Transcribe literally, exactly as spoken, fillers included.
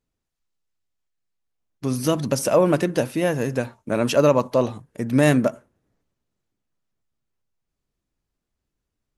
بالظبط، بس اول ما تبدا فيها ايه ده، ده انا مش قادر ابطلها، ادمان بقى.